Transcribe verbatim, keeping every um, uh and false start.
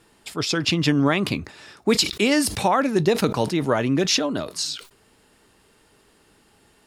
for search engine ranking, which is part of the difficulty of writing good show notes.